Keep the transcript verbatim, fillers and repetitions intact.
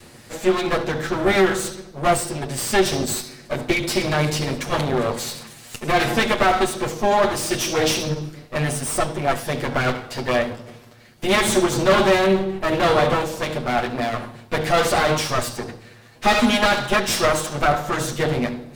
feeling that their careers rest in the decisions of eighteen, nineteen, and twenty-year-olds. And I think about this before this situation, and this is something I think about today. The answer was no then, and no, I don't think about it now, because I trusted. How can you not get trust without first giving it?